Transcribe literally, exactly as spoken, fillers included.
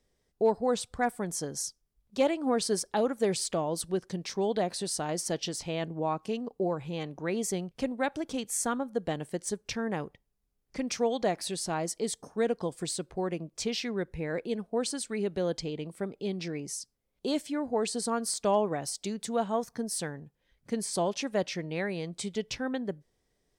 or horse preferences. Getting horses out of their stalls with controlled exercise such as hand walking or hand grazing can replicate some of the benefits of turnout. Controlled exercise is critical for supporting tissue repair in horses rehabilitating from injuries. If your horse is on stall rest due to a health concern, consult your veterinarian to determine the